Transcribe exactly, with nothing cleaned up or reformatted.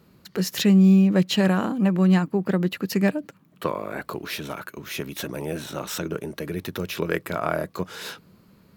zpestření večera nebo nějakou krabičku cigaret? To jako už je, zá, už je víceméně zásah do integrity toho člověka a jako